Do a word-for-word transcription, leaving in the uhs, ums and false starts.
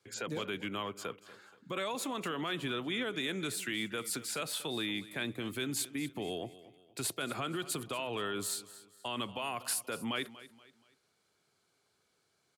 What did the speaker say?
accept, yeah. what they do not accept. But I also want to remind you that we are the industry that successfully can convince people to spend hundreds of dollars on a box that might